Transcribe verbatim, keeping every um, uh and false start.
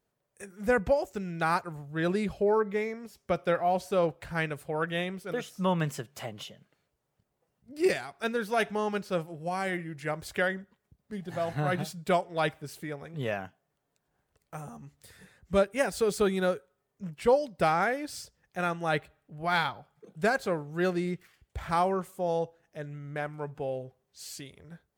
they're both not really horror games, but they're also kind of horror games. And there's moments of tension. Yeah, and there's like moments of, why are you jump scaring me, developer? I just don't like this feeling. Yeah. Um, but yeah, so so you know, Joel dies, and I'm like, wow, that's a really powerful and memorable scene.